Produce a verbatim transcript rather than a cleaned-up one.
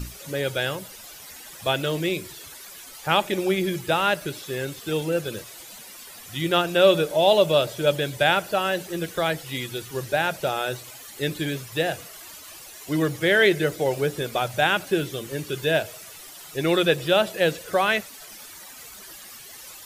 may abound? By no means. How can we who died to sin still live in it? Do you not know that all of us who have been baptized into Christ Jesus were baptized into his death? We were buried, therefore, with him by baptism into death, in order that just as Christ